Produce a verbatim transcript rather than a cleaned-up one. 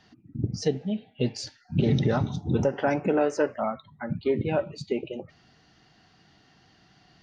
Sydney hits Katia with a tranquilizer dart and Katia is taken